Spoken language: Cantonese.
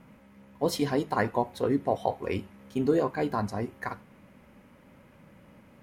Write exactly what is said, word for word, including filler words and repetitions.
嗰次喺大角嘴博學里見到有雞蛋仔格